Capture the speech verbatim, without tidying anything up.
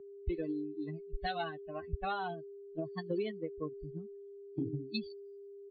pero la, estaba, estaba, estaba trabajando bien deportes, ¿no? Y